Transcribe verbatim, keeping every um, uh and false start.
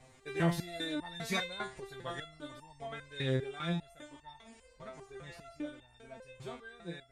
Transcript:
Tendríamos eh, valenciana, pues en cualquier moment de, de l'any, en aquesta època, bueno, pues de més eixida de la, de la gent jove, de,